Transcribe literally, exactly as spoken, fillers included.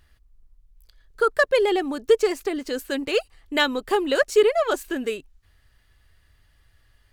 కుక్కపిల్లల ముద్దు చేష్టలు చూస్తుంటే నా ముఖంలో చిరునవ్వొస్తుంది.